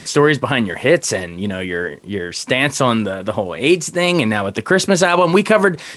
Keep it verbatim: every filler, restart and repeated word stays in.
stories behind your hits and, you know, your your stance on the, the whole AIDS thing. And now with the Christmas album, we covered